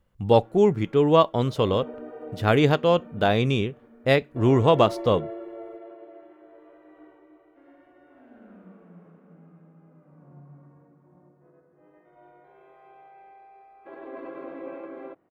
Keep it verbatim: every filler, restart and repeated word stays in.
বকোৰ ভিতৰুৱা অঞ্চলত ঝাৰিহাটত ডাইনীৰ এক ৰূঢ় বাস্তৱ